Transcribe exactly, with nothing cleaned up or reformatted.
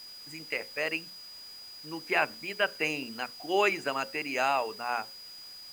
interferem no que a vida tem, na coisa material, na,